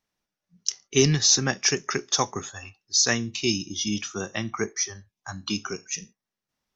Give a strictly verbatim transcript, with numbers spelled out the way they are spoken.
In symmetric cryptography, the same key is used for encryption and decryption.